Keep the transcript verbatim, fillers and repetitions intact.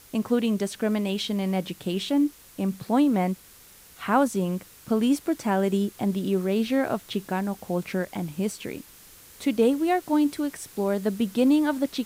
including discrimination in education, employment, housing, police brutality, and the erasure of Chicano culture and history. Today we are going to explore the beginning of the Chicano